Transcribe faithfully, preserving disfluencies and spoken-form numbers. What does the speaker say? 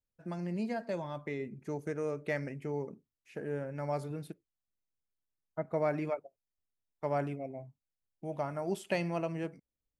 मांगने नहीं जाता है वहां पे, जो फिर कैमरे जो श- नवाजुद्दीन से, कवाली वाला, कवाली वाला वो गाना उस टाइम वाला मुझे